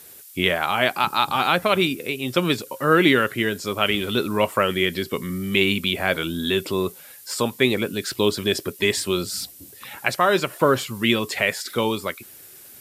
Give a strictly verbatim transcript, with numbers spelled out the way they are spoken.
Yeah, I, I I thought he, in some of his earlier appearances, I thought he was a little rough around the edges, but maybe had a little something, a little explosiveness. But this was, as far as a first real test goes, like